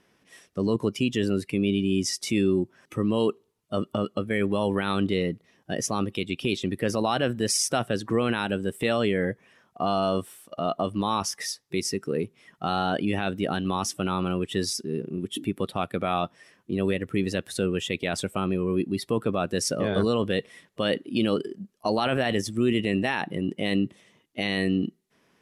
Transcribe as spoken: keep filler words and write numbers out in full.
the local teachers in those communities to promote a, a, a very well-rounded uh, Islamic education, because a lot of this stuff has grown out of the failure of uh, of mosques. Basically, uh, you have the unmosque phenomenon, which is uh, which people talk about. You know, we had a previous episode with Sheikh Yasser Fahmy where we, we spoke about this a, yeah. a little bit, but you know, a lot of that is rooted in that, and and and